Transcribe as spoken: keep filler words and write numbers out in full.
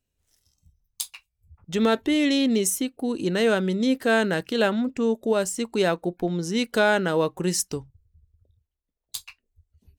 Jumapili ni siku inayoaminika na kila mtu kuwa siku ya kupumzika na Wakristo.